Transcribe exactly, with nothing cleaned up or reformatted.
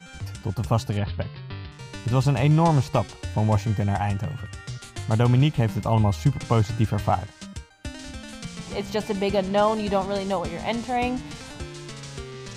tot de vaste rechtback. Het was een enorme stap van Washington naar Eindhoven. Maar Dominique heeft het allemaal super positief ervaren. It's just a big unknown. You don't really know what you're entering.